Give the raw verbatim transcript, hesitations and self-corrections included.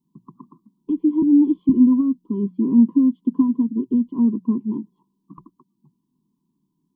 If you have an issue in the workplace, you're encouraged to contact the H R department.